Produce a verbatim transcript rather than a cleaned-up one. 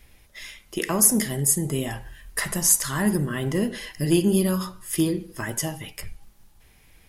Die Außengrenzen der Katastralgemeinde liegen jedoch viel weiter weg.